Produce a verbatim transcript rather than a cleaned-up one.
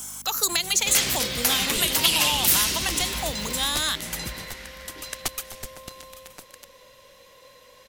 ก็คือแม็กไม่ใช่เส้นผมกูไงทำไมกูต้องเอาออกอ่ะก็มันเส้นผมมึงอ่ะ